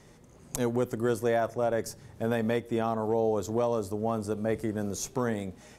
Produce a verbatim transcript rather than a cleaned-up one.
with the Grizzly Athletics, and they make the honor roll as well as the ones that make it in the spring.